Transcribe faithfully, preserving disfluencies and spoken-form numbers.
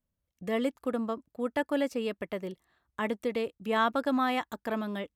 ദളിത് കുടുംബം കൂട്ടക്കൊല ചെയ്യപ്പെട്ടതിൽ അടുത്തിടെ വ്യാപകമായ അക്രമങ്ങൾ